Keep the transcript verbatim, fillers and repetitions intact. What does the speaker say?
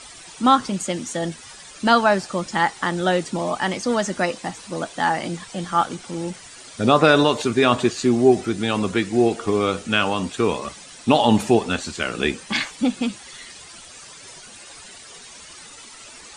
Martin Simpson, Melrose Quartet, and loads more. And it's always a great festival up there in, in Hartlepool. And are there lots of the artists who walked with me on the big walk who are now on tour? Not on foot necessarily.